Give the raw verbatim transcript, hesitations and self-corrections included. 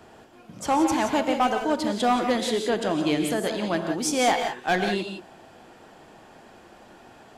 从彩绘背包的过程中，认识各种颜色的英文读写，而另一